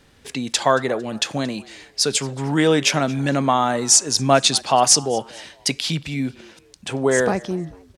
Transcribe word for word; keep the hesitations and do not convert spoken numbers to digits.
fifty, target at one twenty. So it's really trying to minimize as much as possible to keep you to where spiking.